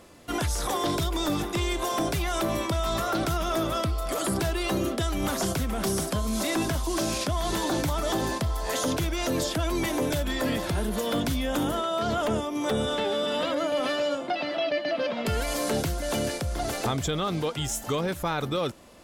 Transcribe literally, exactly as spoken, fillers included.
همچنان با ایستگاه فردا